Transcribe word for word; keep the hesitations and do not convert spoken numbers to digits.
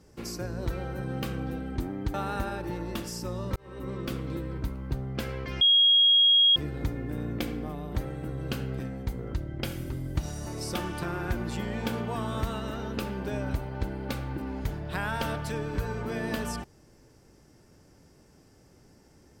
Somebody sold you in the market. Sometimes you wonder how to escape.